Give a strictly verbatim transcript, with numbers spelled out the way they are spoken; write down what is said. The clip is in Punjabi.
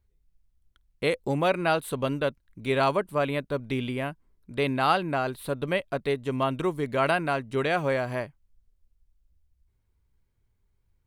ਇਹ ਉਮਰ ਨਾਲ ਸਬੰਧਤ ਗਿਰਾਵਟ ਵਾਲੀਆਂ ਤਬਦੀਲੀਆਂ ਦੇ ਨਾਲ ਨਾਲ ਸਦਮੇ ਅਤੇ ਜਮਾਂਦਰੂ ਵਿਗਾੜਾਂ ਨਾਲ ਜੁੜਿਆ ਹੋਇਆ ਹੈ।